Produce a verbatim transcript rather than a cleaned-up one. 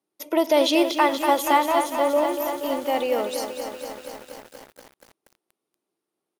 És protegit en façanes, volums interiors.